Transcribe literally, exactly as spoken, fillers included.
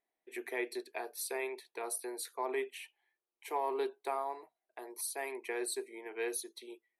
Educated at Saint Dunstan's College, Charlottetown and Saint Joseph University,